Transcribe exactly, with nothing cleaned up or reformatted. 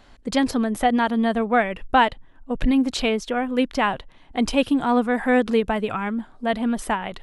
The gentleman said not another word, but, opening the chaise door, leaped out, and taking Oliver hurriedly by the arm, led him aside.